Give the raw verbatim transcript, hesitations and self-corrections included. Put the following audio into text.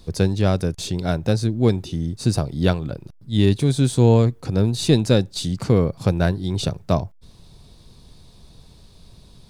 增加的新案，但是问题市场一样冷，也就是说可能现在即刻很难影响到。